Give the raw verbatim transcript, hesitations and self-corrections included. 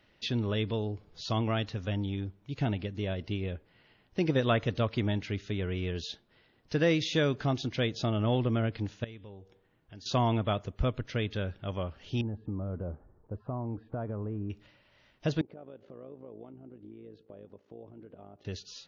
label, songwriter, venue, you kind of get the idea. Think of it like a documentary for your ears. Today's show concentrates on an old American fable and song about the perpetrator of a heinous murder. The song Stagger Lee has been covered for over one hundred years by over four hundred artists